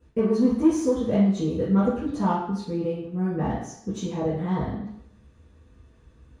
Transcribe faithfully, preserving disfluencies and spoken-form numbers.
It was with this sort of energy that Mother Plutarque was reading Romance, which she had in hand.